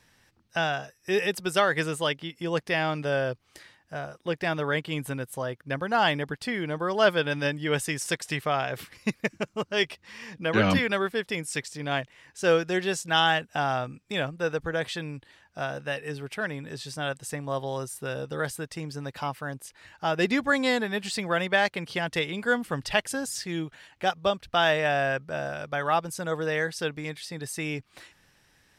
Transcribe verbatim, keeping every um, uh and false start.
uh, it, it's bizarre because it's like you, you look down the uh, look down the rankings and it's like number nine, number two, number eleven, and then U S C's sixty-five. Like number yeah. two, number fifteen, sixty-nine. So they're just not, um, you know, the the production uh, that is returning is just not at the same level as the the rest of the teams in the conference. Uh, they do bring in an interesting running back in Keontae Ingram from Texas, who got bumped by uh, uh, by Robinson over there. So it'd be interesting to see